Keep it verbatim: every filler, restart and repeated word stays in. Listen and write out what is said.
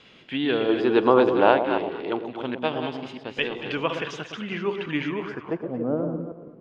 Puis euh, il faisait des mauvaises blagues et, et on comprenait pas vraiment ce qui s'y passait. Mais en fait. Devoir faire ça tous les jours, tous les jours, c'était quand même...